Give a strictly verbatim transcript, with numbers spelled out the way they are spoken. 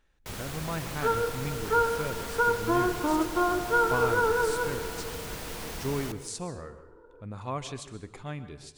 Whenever my hands mingle with service with the muse, fire with the spirit, joy with sorrow, and the harshest with the kindest,